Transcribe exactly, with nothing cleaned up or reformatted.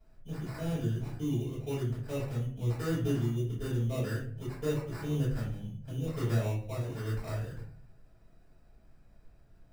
Missus Sanders, who, according to custom, was very busy with the bread and butter, expressed the same opinion, and Mister Bell quietly retired.